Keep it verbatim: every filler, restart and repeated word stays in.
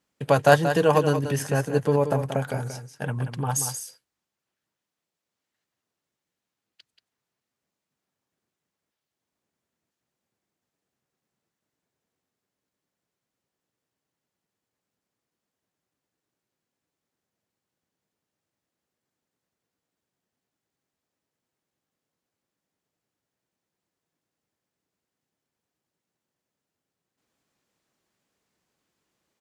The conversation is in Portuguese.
Tipo, a tarde inteira rodando de bicicleta e depois voltava pra casa. Era muito massa.